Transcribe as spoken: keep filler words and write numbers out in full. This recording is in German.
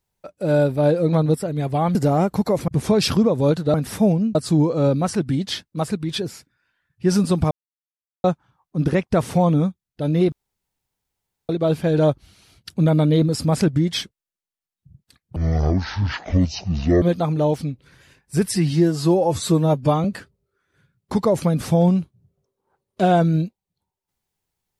Äh, weil irgendwann wird es einem ja warm. Da, guck auf, bevor ich rüber wollte, da mein Phone zu äh, Muscle Beach. Muscle Beach ist, hier sind so ein paar und direkt da vorne, daneben Volleyballfelder und dann daneben ist Muscle Beach. Ja, hab ich mich kurz gesagt. Mit nach dem Laufen sitze hier so auf so einer Bank, gucke auf mein Phone, ähm,